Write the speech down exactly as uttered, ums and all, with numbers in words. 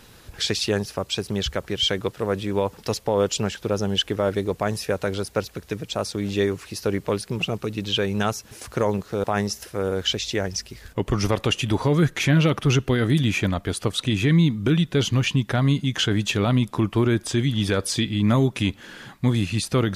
chrześcijaństwa przez Mieszka I prowadziło to społeczność, która zamieszkiwała w jego państwie, a także z perspektywy czasu i dziejów w historii Polski można powiedzieć, że i nas w krąg państw chrześcijańskich. Oprócz wartości duchowych, księża, którzy pojawili się na piastowskiej ziemi, byli też nośnikami i krzewicielami kultury, cywilizacji i nauki, mówi historyk